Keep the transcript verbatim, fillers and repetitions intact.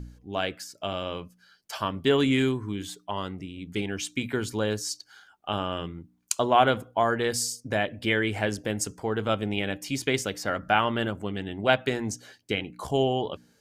likes of Tom Bilyeu, who's on the Vayner speakers list. Um, a lot of artists that Gary has been supportive of in the N F T space, like Sarah Bauman of Women in Weapons, Danny Cole of